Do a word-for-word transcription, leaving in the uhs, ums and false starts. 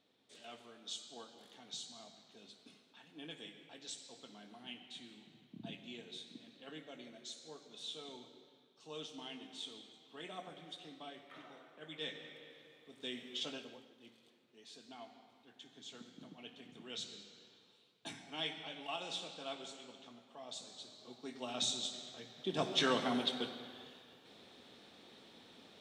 ever in the sport, and I kind of smiled because I didn't innovate. I just opened my mind to ideas, and everybody in that sport was so closed-minded. So great opportunities came by people every day, but they shut it. They, they said, no, they're too conservative, don't want to take the risk. And, and I, I, a lot of the stuff that I was able to come across, I said Oakley glasses. I did help Gerald helmets, but